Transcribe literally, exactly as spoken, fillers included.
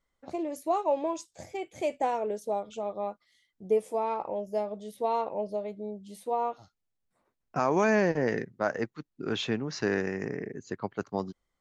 Après le soir, on mange très très tard le soir, genre euh, des fois onze heures du soir, onze heures trente du soir. Ah ouais, bah écoute, euh, chez nous, c'est c'est complètement dit.